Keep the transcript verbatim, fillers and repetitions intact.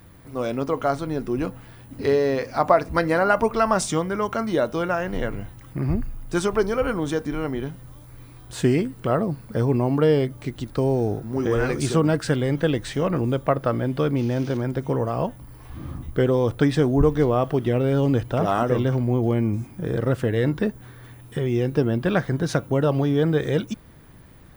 no es nuestro caso ni el tuyo, eh, a part- mañana la proclamación de los candidatos de la A N R. Uh-huh. ¿Te sorprendió la renuncia de Tiro Ramírez? Sí, claro. Es un hombre que quitó, Muy buena eh, hizo una excelente elección en un departamento eminentemente colorado, pero estoy seguro que va a apoyar desde donde está. Claro. Él es un muy buen eh, referente. Evidentemente la gente se acuerda muy bien de él.